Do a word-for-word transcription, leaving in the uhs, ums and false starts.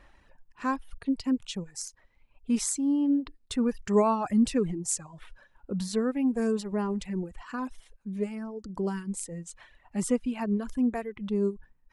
Half contemptuous, he seemed to withdraw into himself, observing those around him with half-veiled glances, as if he had nothing better to do